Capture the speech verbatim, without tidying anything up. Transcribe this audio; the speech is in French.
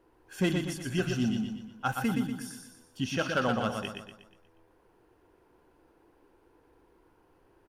Félix Virginie, à Félix, qui cherche à l'embrasser.